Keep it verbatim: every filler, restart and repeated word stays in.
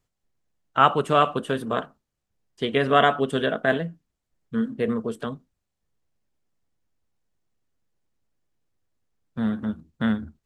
आप पूछो, आप पूछो इस बार। ठीक है, इस बार आप पूछो जरा पहले। हम्म फिर मैं पूछता हूँ। हम्म हम्म हम्म हम्म